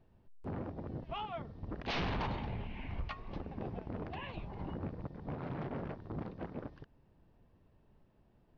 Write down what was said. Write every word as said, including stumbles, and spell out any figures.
Fire!